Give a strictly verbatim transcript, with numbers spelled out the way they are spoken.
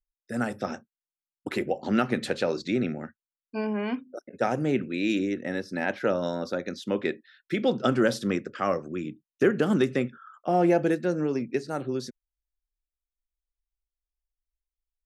then I thought, okay, well, I'm not going to touch L S D anymore. Mm-hmm. God made weed and it's natural, so I can smoke it. People underestimate the power of weed. They're dumb. They think, oh yeah, but it doesn't really, it's not hallucination.